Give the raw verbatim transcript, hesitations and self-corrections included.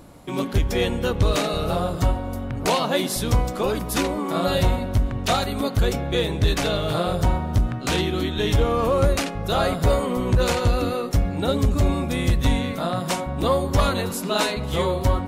Makai pendaba wahai su koi tunai tari makai pendeda leiroi leiroi tai bangda nangum bidi no one else like you.